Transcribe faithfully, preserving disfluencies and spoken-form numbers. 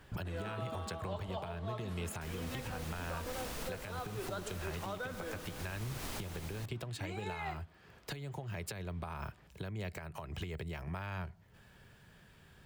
อนุญาตให้ออกจากโรงพยาบาลเมื่อเดือนเมษายนที่ผ่านมาและการฟื้นฟูจนหายดีเป็นปกตินั้นยังเป็นเรื่องที่ต้องใช้เวลาเธอยังคงหายใจลำบากและมีอาการอ่อนเพลียเป็นอย่างมาก